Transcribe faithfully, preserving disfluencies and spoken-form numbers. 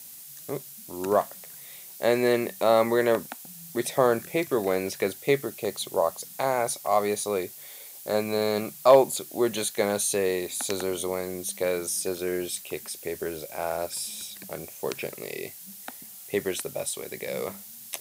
Oh, rock. And then um, we're going to return paper wins because paper kicks rock's ass, obviously. And then else we're just going to say scissors wins because scissors kicks paper's ass, unfortunately. Paper's the best way to go.